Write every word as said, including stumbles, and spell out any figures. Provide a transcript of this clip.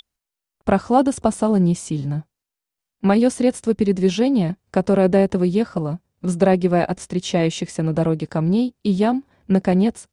Прохлада спасала не сильно. Мое средство передвижения, которое до этого ехало, вздрагивая от встречающихся на дороге камней и ям, наконец,